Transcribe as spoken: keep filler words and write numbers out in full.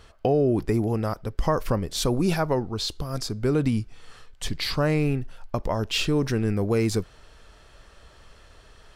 oh, they will not depart from it. So we have a responsibility to train up our children in the ways of